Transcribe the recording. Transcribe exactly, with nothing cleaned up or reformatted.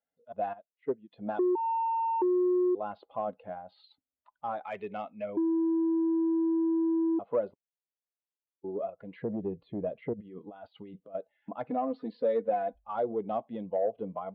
that tribute to Matt last podcast. I, I did not know for as who uh, contributed to that tribute last week, but I can honestly say that I would not be involved in Bible